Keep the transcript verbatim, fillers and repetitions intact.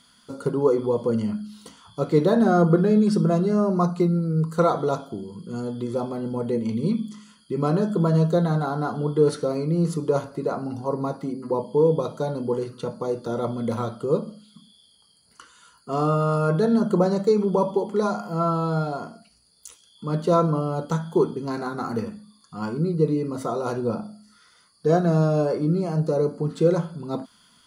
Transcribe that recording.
kedua ibu bapanya. Okey, dan uh, benda ini sebenarnya makin kerap berlaku uh, di zaman moden ini, di mana kebanyakan anak-anak muda sekarang ini sudah tidak menghormati ibu bapa, bahkan boleh capai taraf mendahaka. Uh, dan kebanyakan ibu bapa pula uh, macam uh, takut dengan anak-anak dia. Uh, ini jadi masalah juga. Dan uh, ini antara punca lah mengapa